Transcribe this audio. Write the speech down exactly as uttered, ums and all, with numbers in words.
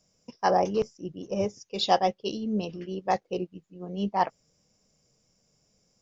خبری سی بی اس که شبکه‌ای ملی و تلویزیونی در